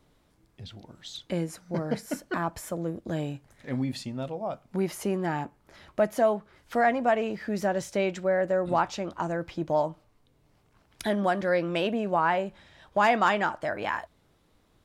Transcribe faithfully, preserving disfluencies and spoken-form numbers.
is worse. Is worse, absolutely. And we've seen that a lot. We've seen that. But so for anybody who's at a stage where they're watching other people and wondering maybe why, why am I not there yet?